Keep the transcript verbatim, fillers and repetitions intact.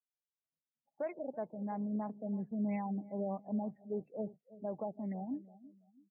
Zer gertatzen da min hartzen duzunean edo emaitzarik ez daukazunean?